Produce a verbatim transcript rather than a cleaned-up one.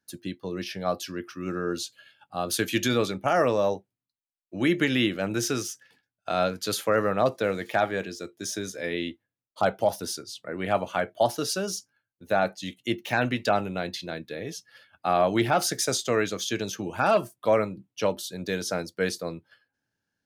to people, reaching out to recruiters. Um, so if you do those in parallel, we believe, and this is uh, just for everyone out there, the caveat is that this is a hypothesis, right? We have a hypothesis that you, it can be done in ninety-nine days. Uh, we have success stories of students who have gotten jobs in data science based on